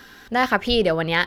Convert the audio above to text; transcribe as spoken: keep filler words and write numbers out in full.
ได้ค่ะพี่เดี๋ยววันนี้